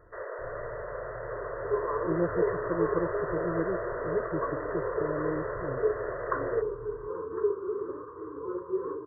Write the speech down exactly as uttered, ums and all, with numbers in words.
Я хочу с тобой просто поговорить, выключить все, что я на экране.